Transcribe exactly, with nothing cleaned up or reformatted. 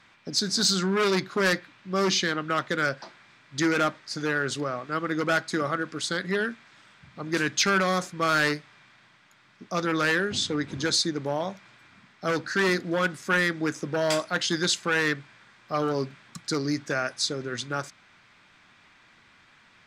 And since this is really quick motion, I'm not going to do it up to there as well. Now I'm going to go back to one hundred percent here. I'm going to turn off my other layers so we can just see the ball. I will create one frame with the ball. Actually, this frame, I will delete that so there's nothing.